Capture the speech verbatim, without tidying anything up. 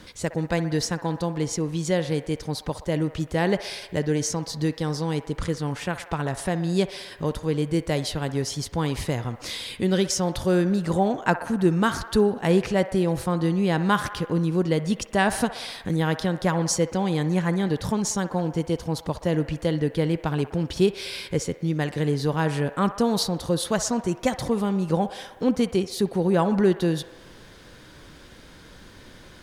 Sa compagne de cinquante ans blessée au visage a été transportée à l'hôpital. L'adolescente de quinze ans a été prise en charge par la famille. Retrouvez les détails sur radio six point f r. Une rixe entre migrants à coups de marteau a éclaté en fin de nuit à Marques au niveau de la digue Taf. Un Irakien de quarante-sept ans et un Iranien de trente-cinq ans ont été transportés à l'hôpital de Calais par les pompiers. Et cette nuit, malgré les orages intenses, entre soixante et quatre-vingts migrants ont été secourus à Ambleteuse.